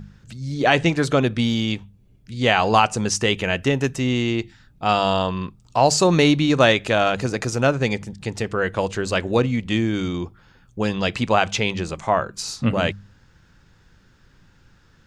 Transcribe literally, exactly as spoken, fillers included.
I think there's going to be, yeah, lots of mistaken identity. Um, also, maybe like because uh, because another thing in contemporary culture is like, what do you do when like people have changes of hearts? Mm-hmm. Like,